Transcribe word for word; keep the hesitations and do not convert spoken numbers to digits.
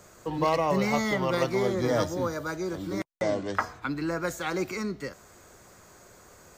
المباراة والحطم الرقم القياسي. ابويا باقي له اثنين. الحمد لله بس عليك انت.